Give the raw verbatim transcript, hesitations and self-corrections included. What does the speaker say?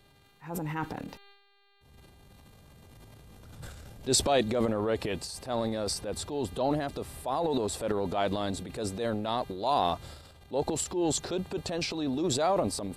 hasn't happened. Despite Governor Ricketts telling us that schools don't have to follow those federal guidelines because they're not law, local schools could potentially lose out on some